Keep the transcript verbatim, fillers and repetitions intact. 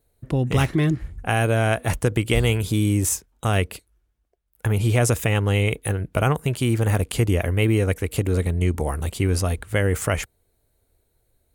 black man. At uh, at the beginning, he's like, I mean, he has a family, and but I don't think he even had a kid yet, or maybe like the kid was like a newborn. Like he was like very fresh.